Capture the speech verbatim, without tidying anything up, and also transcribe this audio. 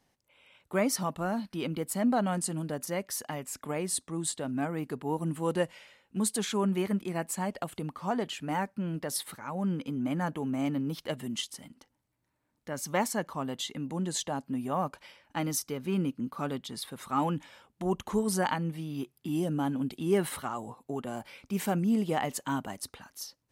Grace Hopper, die im Dezember neunzehnhundertsechs als Grace Brewster Murray geboren wurde, musste schon während ihrer Zeit auf dem College merken, dass Frauen in Männerdomänen nicht erwünscht sind. Das Vassar College im Bundesstaat New York, eines der wenigen Colleges für Frauen, bot Kurse an wie Ehemann und Ehefrau oder die Familie als Arbeitsplatz.